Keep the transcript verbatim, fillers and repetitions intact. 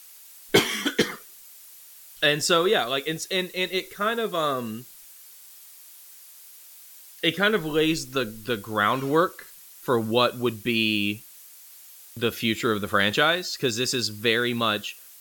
And so, yeah, like, and, and, and it kind of, um, it kind of lays the, the groundwork for what would be the future of the franchise, because this is very much